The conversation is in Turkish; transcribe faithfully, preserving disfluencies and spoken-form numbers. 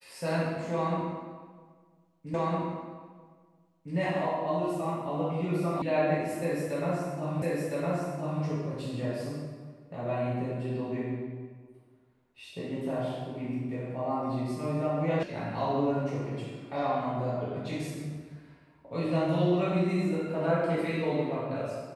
sen şu an şu an ne alırsan, alabiliyorsan ileride ister istemez daha ister istemez daha çok kaçınacaksın. Ya ben yeterince doluyum, İşte yeter bu bildiklerim falan diyeceksin. O yüzden bu yaş yani algıların çok açık. Her anlamda açıksın. O yüzden doldurabildiğiniz kadar kefeyi doldurmak lazım.